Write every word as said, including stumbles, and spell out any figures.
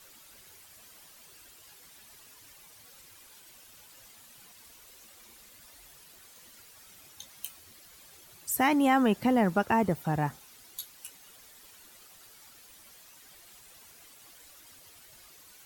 Saniya mai kalar baƙa da fara.